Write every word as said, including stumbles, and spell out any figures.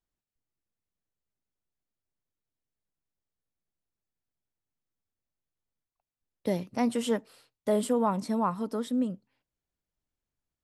对，但就是等于说往前往后都是命。